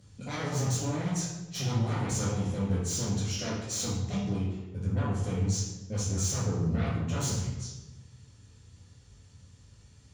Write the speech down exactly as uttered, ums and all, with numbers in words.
By his experience, she had witnessed everything that seemed to strike so deeply at the very things as the several American Josephine's.